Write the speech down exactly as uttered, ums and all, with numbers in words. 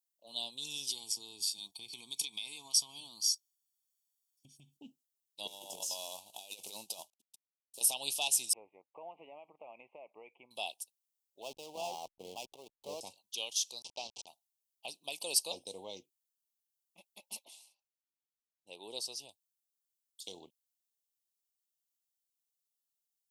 Una milla, eso decían, que kilómetro y medio más o menos. No, a ver, le pregunto. Está muy fácil, socio. ¿Cómo se llama el protagonista de Breaking Bad? Walter White, ah, pues, Michael Scott, esa. George Constanza. ¿Michael Scott? Walter White. ¿Seguro, socio? Seguro.